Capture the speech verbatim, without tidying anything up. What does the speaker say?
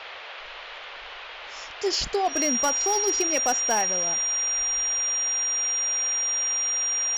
Ты что, блин, подсолнухи мне поставила?